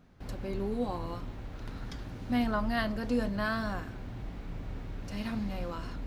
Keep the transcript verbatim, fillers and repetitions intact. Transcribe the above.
จะไปรู้หรอแม่งแล้วงานก็เดือนหน้าจะให้ทำไงวะ